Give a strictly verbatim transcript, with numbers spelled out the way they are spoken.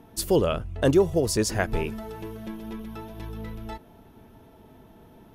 It's fuller and your horse is happy.